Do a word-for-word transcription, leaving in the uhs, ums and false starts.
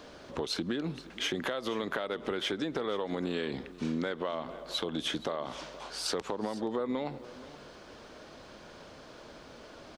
posibil și în cazul în care președintele României ne va solicita să formăm guvernul,